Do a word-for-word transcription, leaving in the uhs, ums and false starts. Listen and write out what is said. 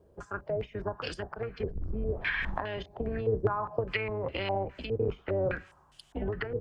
про те, що закриті всі шкільні заходи і людей